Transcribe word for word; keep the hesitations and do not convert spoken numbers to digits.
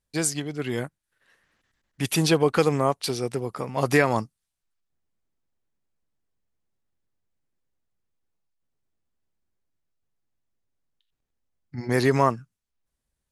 Cız gibi duruyor. Bitince bakalım ne yapacağız, hadi bakalım. Adıyaman. Meriman.